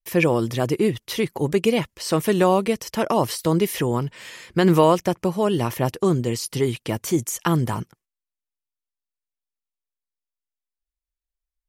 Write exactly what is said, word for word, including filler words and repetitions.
föråldrade uttryck och begrepp som förlaget tar avstånd ifrån men valt att behålla för att understryka tidsandan.